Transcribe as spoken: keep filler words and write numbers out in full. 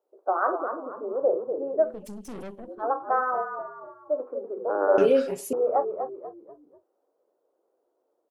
Toán thì chỉ chỉ có thể thi được cái chứng chỉ này khá là cao. Thế cái chứng chỉ quốc tế